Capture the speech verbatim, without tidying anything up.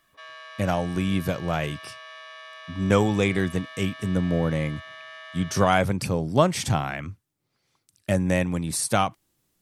and I'll leave at like no later than eight in the morning. You drive until lunchtime, and then when you stop